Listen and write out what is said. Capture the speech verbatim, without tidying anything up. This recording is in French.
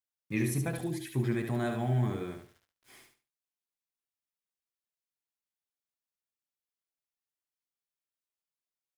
Mais je sais pas trop ce qu'il faut que je mette en avant. euh.